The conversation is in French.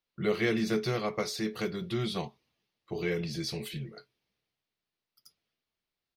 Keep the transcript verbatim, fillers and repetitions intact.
Le réalisateur a passé près de deux ans pour réaliser son film.